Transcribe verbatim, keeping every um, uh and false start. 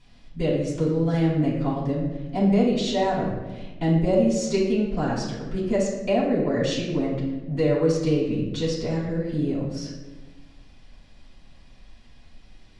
Betty's little lamb, they called him, and Betty's shadow, and Betty's sticking plaster, because everywhere she went, there was Davy just at her heels.